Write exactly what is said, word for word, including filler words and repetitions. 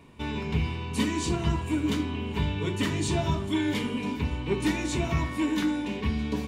Deja vu, deja vu, deja vu.